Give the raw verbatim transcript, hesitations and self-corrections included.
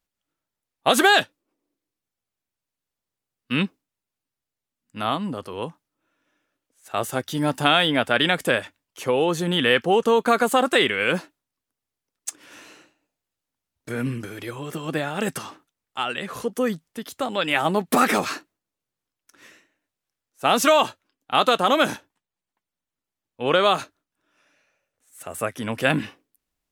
始め。ん？なんだと？佐々木が単位が足りなくて教授にレポートを書かされている？文武両道であれとあれほど言ってきたのに、あのバカは。三四郎、あとは頼む。俺は佐々木の件